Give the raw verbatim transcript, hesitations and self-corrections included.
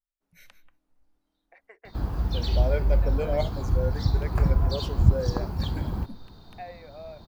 انت عارفنا كلنا واحنا صغيرين بنكتب الدراسة ازاي يعني. ايوه اه.